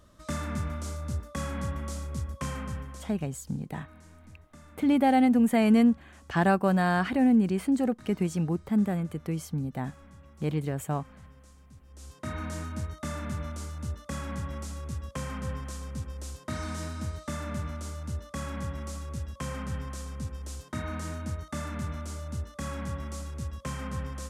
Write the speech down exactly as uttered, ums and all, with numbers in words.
차이가 있습니다. 틀리다라는 동사에는 바라거나 하려는 일이 순조롭게 되지 못한다는 뜻도 있습니다. 예를 들어서